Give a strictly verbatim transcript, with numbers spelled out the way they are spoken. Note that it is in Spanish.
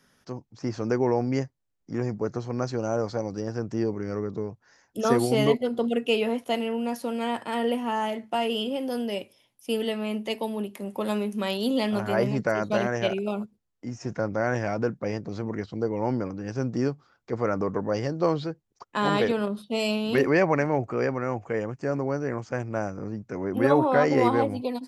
to- si son de Colombia y los impuestos son nacionales, o sea, no tiene sentido, primero que todo. No sé, de Segundo, pronto porque ellos están en una zona alejada del país en donde simplemente comunican con la misma isla, no ajá, y tienen si están acceso al tan alejadas, exterior. y si están tan alejadas del país, entonces, porque son de Colombia? No tiene sentido que fueran de otro país. Entonces, Ah, hombre, yo no voy, sé. voy a ponerme a buscar, voy a ponerme a buscar, ya me estoy dando cuenta que no sabes nada, así te voy, voy a No, buscar joda, y ¿cómo ahí vas a decir vemos. que no